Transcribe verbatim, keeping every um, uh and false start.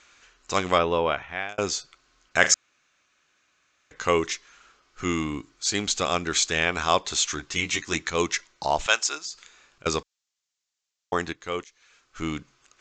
Tagovailoa has excellent coach who seems to understand how to strategically coach offenses as a oriented coach who